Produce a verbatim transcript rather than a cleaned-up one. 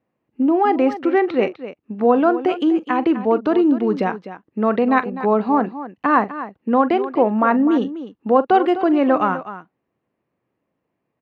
ᱱᱚᱣᱟ ᱨᱮᱥᱴᱩᱨᱮᱱᱴ ᱨᱮ ᱵᱚᱞᱚᱱᱛᱮ ᱤᱧ ᱟᱹᱰᱤ ᱵᱚᱛᱚᱨᱤᱧ ᱵᱩᱡᱟ᱾ ᱱᱚᱰᱮᱱᱟᱜ ᱜᱚᱲᱦᱚᱱ ᱟᱨ ᱱᱚᱰᱮᱱ ᱠᱚ ᱢᱟᱹᱱᱢᱤ ᱵᱚᱛᱚᱨ ᱜᱮᱠᱚ ᱧᱮᱞᱚᱜᱼᱟ᱾